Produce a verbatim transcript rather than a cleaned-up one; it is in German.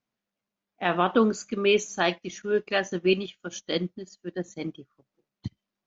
Erwartungsgemäß zeigt die Schulklasse wenig Verständnis für das Handyverbot.